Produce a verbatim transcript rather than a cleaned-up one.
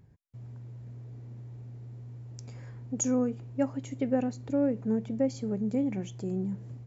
джой я хочу тебя расстроить но у тебя сегодня день рождения